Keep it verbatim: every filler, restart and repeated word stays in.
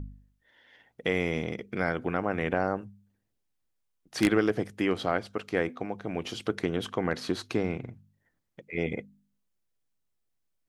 eh, de alguna manera sirve el efectivo, ¿sabes? Porque hay como que muchos pequeños comercios que, eh,